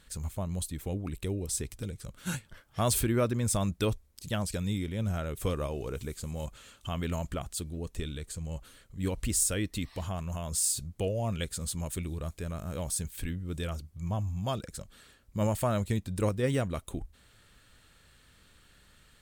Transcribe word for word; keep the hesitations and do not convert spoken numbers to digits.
Liksom, fan, måste ju få olika åsikter liksom. Hans fru hade minsann dött ganska nyligen här förra året liksom, och han vill ha en plats att gå till liksom, och jag pissar ju typ på han och hans barn liksom, som har förlorat deras, ja, sin fru och deras mamma liksom. Men vad fan, de kan ju inte dra det jävla kort.